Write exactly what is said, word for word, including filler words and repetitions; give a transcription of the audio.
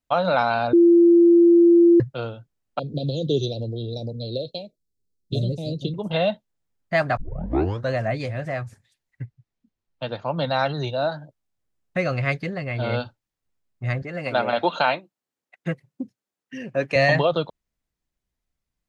đó là ừ ba mươi tháng tư thì là một là một ngày lễ khác. Chín Ngày tháng lễ hai tháng chín cũng thế. thế ông đọc tên ngày lễ gì hả sao? Ngày giải phóng miền Nam chứ gì nữa. Thế còn ngày hai mươi chín là ngày gì? Ờ, Ngày hai mươi chín là ngày là gì? ngày Quốc khánh. Ok. Hôm bữa tôi